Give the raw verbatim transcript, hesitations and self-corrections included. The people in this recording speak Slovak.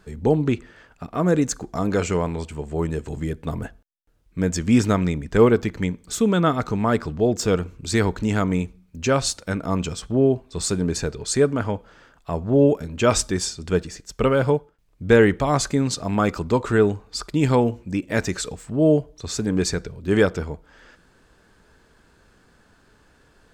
bomby a americkú angažovanosť vo vojne vo Vietname. Medzi významnými teoretikmi sú mená ako Michael Walzer s jeho knihami Just and Unjust War zo sedemdesiatsedem a War and Justice z dvetisícjeden, Barry Paskins a Michael Dockrell s knihou The Ethics of War zo sedemdesiatdeväť.